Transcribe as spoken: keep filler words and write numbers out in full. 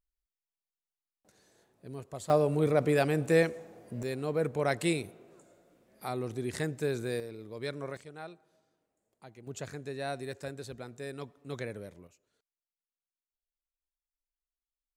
Hemos pasado muy rápidamente de no ver por aquí a los dirigentes del gobierno regional a que mucha gente ya directamente se plantee no, no querer verlos.